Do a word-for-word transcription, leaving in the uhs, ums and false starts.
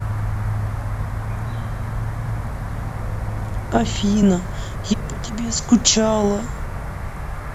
афина я по тебе скучала